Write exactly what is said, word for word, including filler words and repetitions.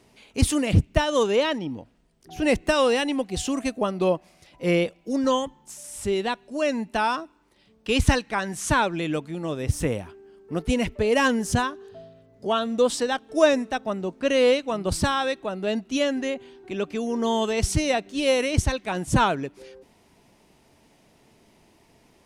Es un estado de ánimo. Es un estado de ánimo que surge cuando eh, uno se da cuenta que es alcanzable lo que uno desea. Uno tiene esperanza cuando se da cuenta, cuando cree, cuando sabe, cuando entiende que lo que uno desea, quiere, es alcanzable.